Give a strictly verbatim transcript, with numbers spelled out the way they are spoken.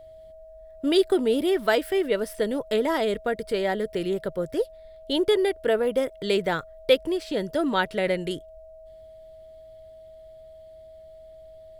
మీకు మీరే wi fi వ్యవస్థను ఎలా ఏర్పాటు చేయాలో తెలియకపోతే, ఇంటర్నెట్ ప్రొవైడర్ లేదా టెక్నీషియన్తో మాట్లాడండి.